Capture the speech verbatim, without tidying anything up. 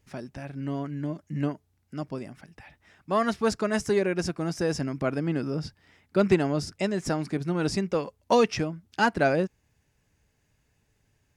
faltar, no, no, no, no podían faltar. Vámonos pues con esto, yo regreso con ustedes en un par de minutos. Continuamos en el Soundscapes número ciento ocho a través